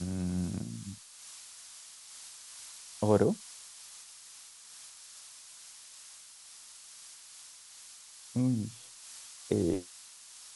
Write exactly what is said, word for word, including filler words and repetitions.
Mm, oro. Uy, eh,